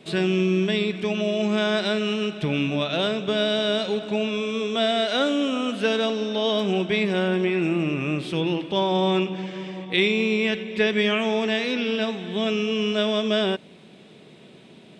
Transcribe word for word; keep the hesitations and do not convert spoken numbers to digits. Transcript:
سميتموها أنتم وآباؤكم ما أنزل الله بها من سلطان إن يتبعون إلا الظن وما